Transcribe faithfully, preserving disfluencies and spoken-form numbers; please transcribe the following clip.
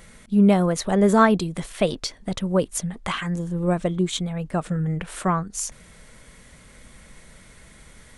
You know as well as I do the fate that awaits him at the hands of the revolutionary government of France.